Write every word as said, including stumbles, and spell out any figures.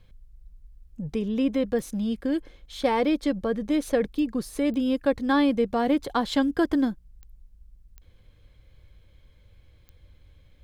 दिल्ली दे बसनीक शैह्‌रे च बधदे सड़की गुस्से दियें घटनाएं दे बारे च आशंकत न।